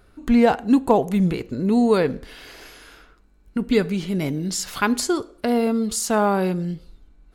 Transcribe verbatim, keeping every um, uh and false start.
bliver, nu går vi med den. Nu, øh, nu bliver vi hinandens fremtid. Øh, så øh,